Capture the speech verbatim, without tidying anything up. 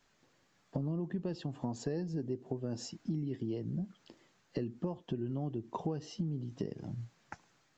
Pendant l'occupation française des provinces illyriennes, elle porte le nom de Croatie militaire.